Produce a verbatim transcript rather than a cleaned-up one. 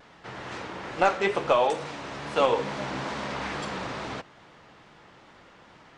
not difficult. So